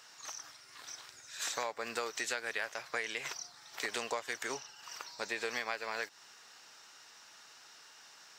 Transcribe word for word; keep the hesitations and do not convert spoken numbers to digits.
सो आपण जाऊ तिच्या घरी आता पहिले, तिथून कॉफी पिऊ, मग तिथून मी माझ्या माझ्या